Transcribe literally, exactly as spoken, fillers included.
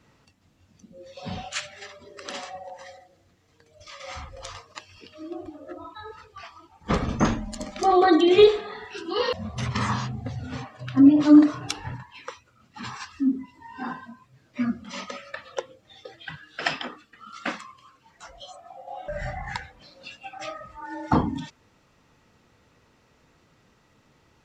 Mama diri. Ambil kamu.